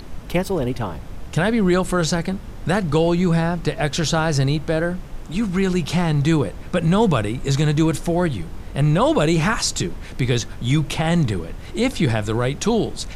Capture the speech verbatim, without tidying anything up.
Cancel anytime. Can I be real for a second? That goal you have to exercise and eat better, you really can do it. But nobody is going to do it for you. And nobody has to, because you can do it if you have the right tools.